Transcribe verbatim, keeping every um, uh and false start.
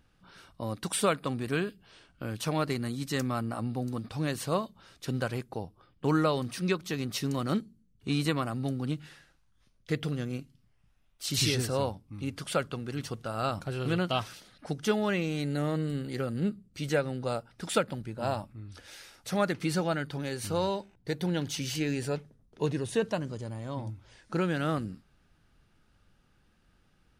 어, 특수활동비를 청와대에 있는 이재만 안봉근 통해서 전달했고 놀라운 충격적인 증언은 이재만 안봉근이 대통령이 지시해서, 지시해서. 음. 이 특수활동비를 줬다. 그러면은 국정원에 있는 이런 비자금과 특수활동비가 음, 음. 청와대 비서관을 통해서 음. 대통령 지시에 의해서 어디로 쓰였다는 거잖아요. 음. 그러면은